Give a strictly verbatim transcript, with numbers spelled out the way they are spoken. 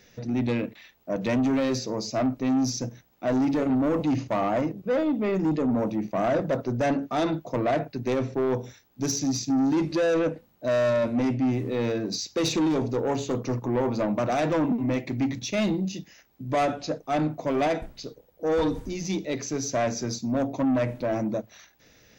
little uh, dangerous or some things a little modify, very, very little modify, but then I'm collect, therefore this is little uh, maybe uh, especially of the orthotrochleobosome, but I don't make a big change, but I'm collect all easy exercises, more connect and